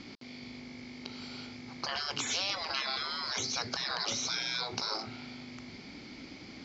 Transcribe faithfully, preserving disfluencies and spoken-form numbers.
Включи мне новости коммерсанта.